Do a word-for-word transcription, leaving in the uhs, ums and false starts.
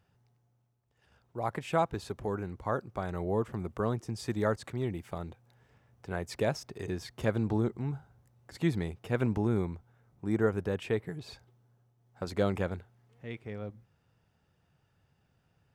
Rocket Shop is supported in part by an award from the Burlington City Arts Community Fund. Tonight's guest is Kevin Bloom, excuse me, Kevin Bloom, leader of the Dead Shakers. How's it going, Kevin? Hey, Caleb.